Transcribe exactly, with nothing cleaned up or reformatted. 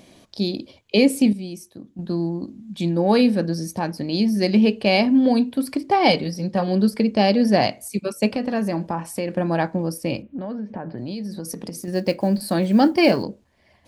que esse visto do, de noiva dos Estados Unidos, ele requer muitos critérios. Então, um dos critérios é, se você quer trazer um parceiro para morar com você nos Estados Unidos, você precisa ter condições de mantê-lo.